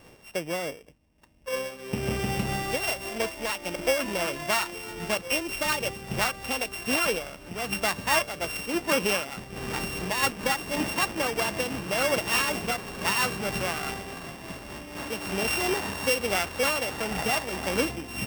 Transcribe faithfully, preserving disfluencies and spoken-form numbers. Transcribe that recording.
the road. This looks like an ordinary bus, but inside its Clark Kent exterior was the heart of a superhero, a smog-busting techno-weapon known as the Plasmatron. Its mission? Saving our planet from deadly pollutants.